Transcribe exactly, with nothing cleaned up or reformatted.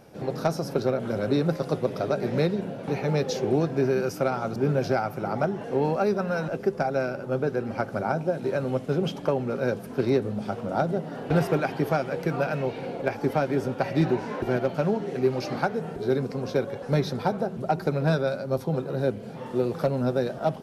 متخصص في الجرائم الإرهابية مثل قطب القضاء المالي لحماية الشهود لإسراع للنجاعة في العمل، وأيضا أكدت على مبادئ المحاكمة العادلة لأنه ما تنجمش تقاوم الإرهاب في غياب المحاكمة العادلة. بالنسبة للاحتفاظ أكدنا أنه الاحتفاظ يلزم تحديده في هذا القانون اللي مش محدد، جريمة المشاركة ماهيش محددة. أكثر من هذا مفهوم الإرهاب للقانون هذا أبقى